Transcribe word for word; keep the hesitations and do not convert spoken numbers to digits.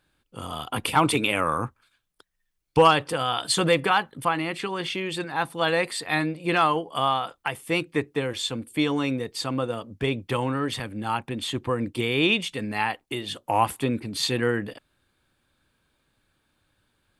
uh, accounting error. But uh, so they've got financial issues in athletics. And, you know, uh, I think that there's some feeling that some of the big donors have not been super engaged. And that is often considered